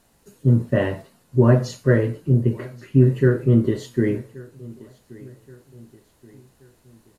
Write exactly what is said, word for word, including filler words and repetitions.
In fact, widespread in the computer industry.